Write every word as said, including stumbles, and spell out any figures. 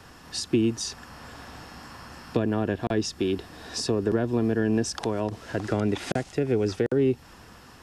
speeds, but not at high speed. So the rev limiter in this coil had gone defective. It was very